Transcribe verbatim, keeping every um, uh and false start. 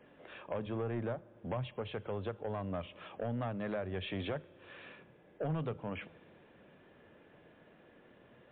Acılarıyla baş başa kalacak olanlar, onlar neler yaşayacak? Onu da konuş.